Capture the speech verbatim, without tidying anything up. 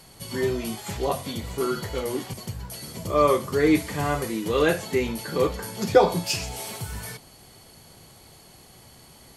really fluffy fur coat. Oh, grave comedy. Well, that's Dane Cook.